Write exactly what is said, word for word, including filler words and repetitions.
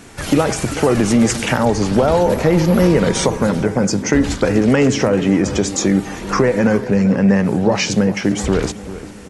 He likes to throw diseased cows as well, occasionally, you know, softening up defensive troops, but his main strategy is just to create an opening and then rush as many troops through it as